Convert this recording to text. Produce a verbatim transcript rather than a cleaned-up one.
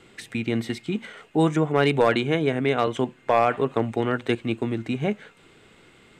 Experiences की, और जो हमारी बॉडी है यह हमें आल्सो पार्ट और कंपोनेंट देखने को मिलती है।